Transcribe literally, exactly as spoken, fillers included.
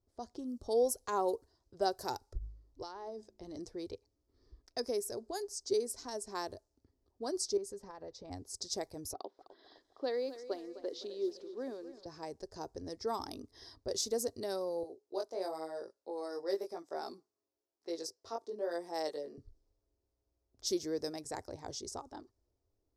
fucking pulls out the cup live and in three D. Okay, so once Jace has had, once Jace has had a chance to check himself, Clary explains that she used runes to hide the cup in the drawing, but she doesn't know what they are or where they come from. They just popped into her head and she drew them exactly how she saw them.